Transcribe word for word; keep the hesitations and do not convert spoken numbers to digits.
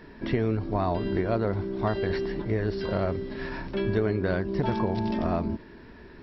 tune while the other harpist is uh, doing the typical um,